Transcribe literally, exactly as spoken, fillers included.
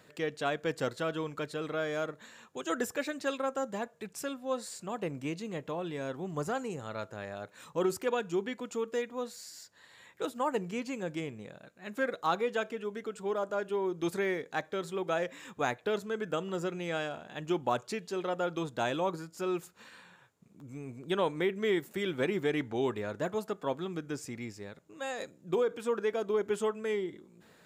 के चाय पे चर्चा जो उनका चल रहा है यार, वो जो डिस्कशन चल रहा था that itself was not engaging at all यार, वो मज़ा नहीं आ रहा था यार। और उसके बाद जो भी कुछ होते it was it was not engaging again यार। एंड फिर आगे जाके जो भी कुछ हो रहा था, जो दूसरे एक्टर्स लोग आए वो एक्टर्स में भी दम नज़र नहीं आया। एंड जो बातचीत चल रहा था, दोस dialogues itself you know made me feel very very bored यार। that was the problem with the series यार। मैं दो एपिसोड देखा, दो एपिसोड में